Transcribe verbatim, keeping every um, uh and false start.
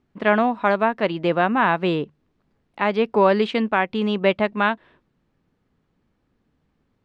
નિયંત્રણો હળવા કરી દેવામાં આવે. આજે કોએલિશન પાર્ટીની બેઠકમાં